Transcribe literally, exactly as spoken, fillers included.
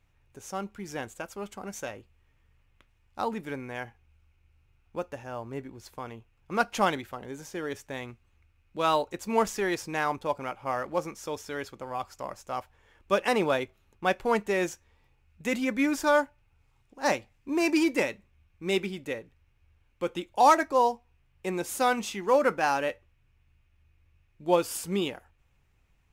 The Sun Presents. That's what I was trying to say. I'll leave it in there. What the hell? Maybe it was funny. I'm not trying to be funny. This is a serious thing. Well, it's more serious now I'm talking about her. It wasn't so serious with the Rockstar stuff. But anyway, my point is, did he abuse her? Hey, maybe he did. Maybe he did. But the article in The Sun she wrote about it was smear.